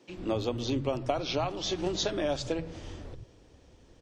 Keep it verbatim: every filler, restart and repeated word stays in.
Nós vamos implantar já no segundo semestre.